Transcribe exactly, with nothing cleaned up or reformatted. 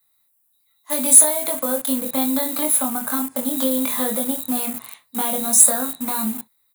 Her desire to work independently from a company gained her the nickname Mademoiselle None.